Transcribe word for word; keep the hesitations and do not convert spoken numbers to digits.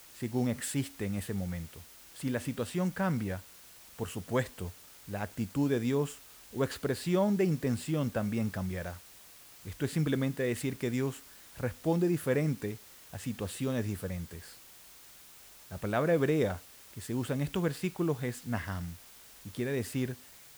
según existe en ese momento. Si la situación cambia, por supuesto, la actitud de Dios o expresión de intención también cambiará. Esto es simplemente decir que Dios responde diferente a situaciones diferentes. La palabra hebrea que se usa en estos versículos es naham y quiere decir